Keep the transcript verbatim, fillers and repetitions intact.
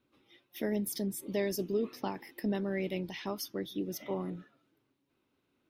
For instance, there is a blue plaque commemorating the house where he was born.